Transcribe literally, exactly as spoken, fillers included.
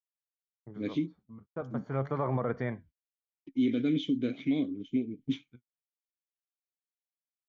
ماشي. بالظبط. بس بس لو اتلدغ مرتين. يبقى ده مش ده حمار مش مؤمن.